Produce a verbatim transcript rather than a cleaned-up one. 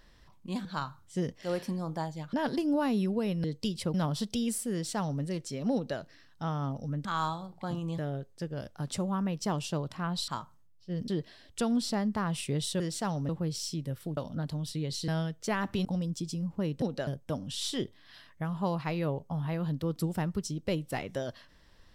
你好，是各位听众大家好。那另外一位呢，地球脑是第一次上我们这个节目的呃，我们好欢迎您的这个呃邱花妹教授，她是好是是中山大学社上我们社会系的副董，那同时也是呢嘉宾公民基金会的董事，然后还有哦还有很多族繁不及备载的